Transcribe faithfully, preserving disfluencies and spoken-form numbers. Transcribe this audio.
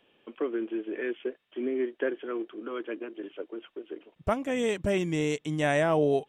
provinces ese tinenge ritarisira kuti uda vachagadzirisa kwese kwese. Pangai paine nyaya yawo